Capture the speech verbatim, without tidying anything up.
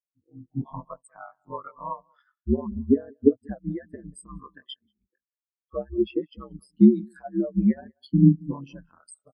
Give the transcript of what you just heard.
الگوها و طرحواره‌ها ماهیت یا طبیعت انسان رو تشکیل میده. تو اندیشه چامسکی خلاقیت کلیدواژه هست و